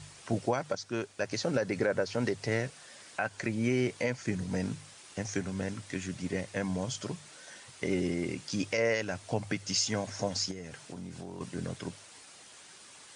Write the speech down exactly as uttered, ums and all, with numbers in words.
Pourquoi? Parce que la question de la dégradation des terres a créé un phénomène, un phénomène que je dirais un monstre, et qui est la compétition foncière au niveau de notre